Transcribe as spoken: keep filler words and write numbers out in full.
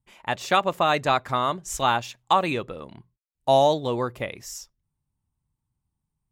at shopify.com slash audioboom, all lowercase.